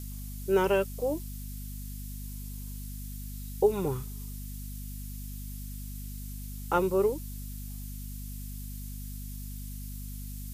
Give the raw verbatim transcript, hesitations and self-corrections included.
на ръку uma amburu